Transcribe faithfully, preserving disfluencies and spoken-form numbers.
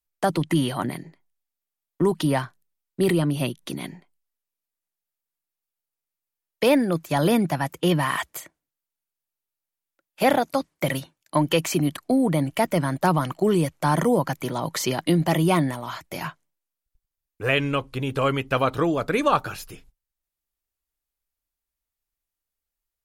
Tatu Tiihonen. Lukija Mirjami Heikkinen. Pennut ja lentävät eväät. Herra Totteri on keksinyt uuden kätevän tavan kuljettaa ruokatilauksia ympäri Jännälahtea. Lennokkini toimittavat ruuat rivakasti.